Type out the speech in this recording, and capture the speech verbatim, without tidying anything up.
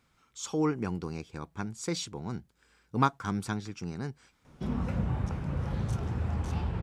서울 명동에 개업한 세시봉은 음악 감상실 중에는